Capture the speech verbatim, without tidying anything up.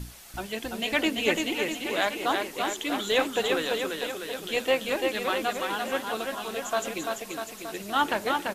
আমি যেটা নেগেটিভ দিয়েছি একদম এক্সট্রিম লেফট চলে যাবে গিয়ে দেখবে যে মাইনাস একশো বলে কমপ্লেক্স আছে কি না থাকে